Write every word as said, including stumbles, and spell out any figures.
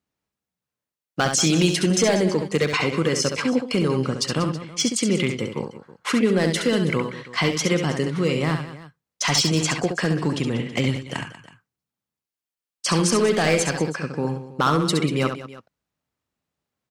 마치 이미 존재하는 곡들을 발굴해서 편곡해 놓은 것처럼 시치미를 떼고 훌륭한 초연으로 갈채를 받은 후에야 자신이 작곡한 곡임을 알렸다. 정성을 다해 작곡하고 마음 졸이며